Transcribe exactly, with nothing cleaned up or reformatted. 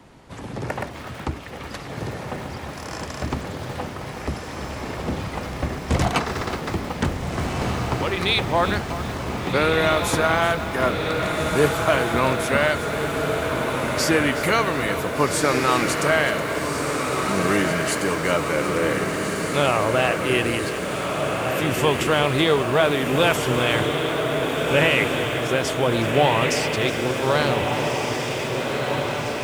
What do you need, partner? Better outside, got a hip by his own trap. He said he'd cover me if I put something on his tab. The reason he still got that leg. Oh, that idiot. A few folks around here would rather he'd left him there. But hey, if that's what he wants, take a look around.